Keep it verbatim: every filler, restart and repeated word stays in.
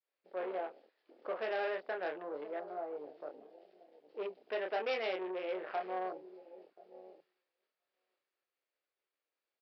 podía coger, ahora están las nubes, ya no hay forma. Y, pero también el, el jamón